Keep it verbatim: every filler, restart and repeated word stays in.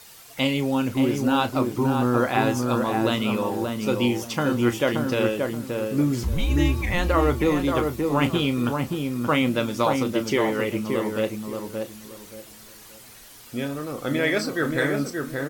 anyone who anyone is not who a is boomer not a as a millennial. As a millennial. So these terms so these are starting terms to, are starting to lose meaning, lose and our ability and our to ability frame, frame frame them is also deteriorating, deteriorating a little bit. A little bit. Yeah, I don't know. I mean, I guess if your I mean, parents, if your parents